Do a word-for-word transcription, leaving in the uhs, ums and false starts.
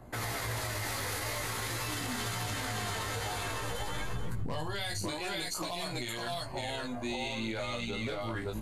Well, we're actually, well, we're in, actually the in the car here, on the uh, delivery.